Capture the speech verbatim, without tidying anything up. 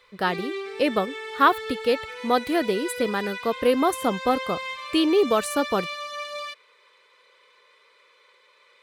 ଗାଡ଼ି ଏବଂ half ticket ମଧ୍ୟ ଦେଇ ସେମାନଙ୍କ ପ୍ରେମ ସମ୍ପର୍କ ତିନି ବର୍ଷ ପର୍ଯ୍ୟନ୍ତ